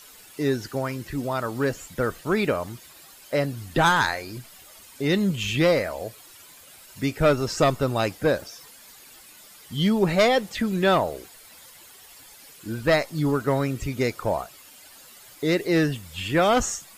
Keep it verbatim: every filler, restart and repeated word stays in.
is going to want to risk their freedom and die in jail because of something like this. You had to know that you were going to get caught. It is just